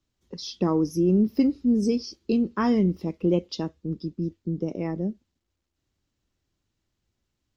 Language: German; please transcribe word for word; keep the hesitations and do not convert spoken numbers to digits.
Stauseen finden sich in allen vergletscherten Gebieten der Erde.